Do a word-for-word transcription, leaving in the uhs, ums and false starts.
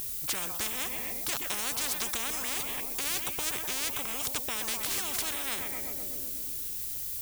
جانتے ہیں کہ آج اس دکان میں ایک پر ایک مفت پانی کی آفر ہے۔